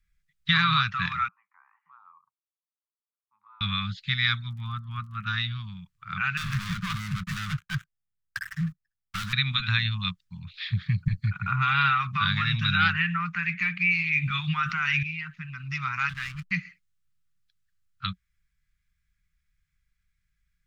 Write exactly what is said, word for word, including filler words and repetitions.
क्या बात है! वाह! उसके लिए आपको बहुत-बहुत बधाई हो। आपको बहुत मतलब अग्रिम बधाई हो आपको। हाँ, अब अब अग्रिम इंतजार बधाई। है नौ तारीख का कि गौ माता आएगी या फिर नंदी महाराज आएंगे। अब